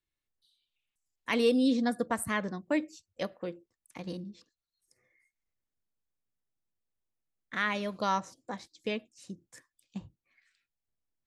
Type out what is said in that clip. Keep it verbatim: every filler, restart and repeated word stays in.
Alienígenas do passado, não curte? Eu curto alienígenas. Ah, eu gosto, acho divertido. É.